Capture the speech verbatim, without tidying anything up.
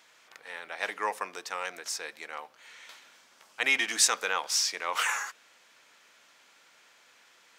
And I had a girlfriend at the time that said, you know, I need to do something else, you know.